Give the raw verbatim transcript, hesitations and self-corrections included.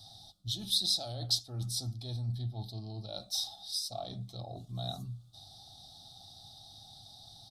Gypsies are experts at getting people to do that, sighed the old man.